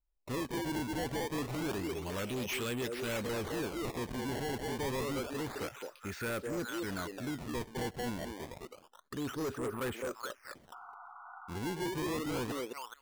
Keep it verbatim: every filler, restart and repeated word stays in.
Только утверждаю, молодой человек сообразил, что приближается дорога крыса, и, соответственно, клип достал некуда. Пришлось возвращаться. Двигатель